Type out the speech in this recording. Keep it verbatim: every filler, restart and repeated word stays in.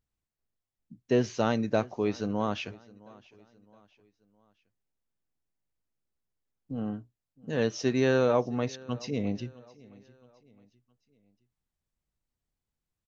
design da coisa, não acha? Hum. É, seria algo mais front-end.